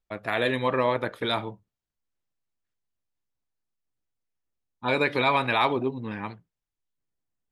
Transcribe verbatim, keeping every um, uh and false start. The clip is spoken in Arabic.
تعالى لي مرة واخدك في القهوة. اخدك في القهوة نلعبه دومينو يا عم.